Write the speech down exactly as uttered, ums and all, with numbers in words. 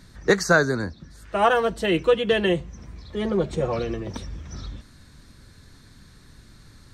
ਇੱਕ ਸਾਈਜ਼ ਨੇ ਸਤਾਰਾਂ ਮੱਛੇ ਇੱਕੋ ਜਿਹੇ ਨੇ, ਤਿੰਨ ਮੱਛੇ ਹੌਲੇ ਨੇ ਵਿੱਚ।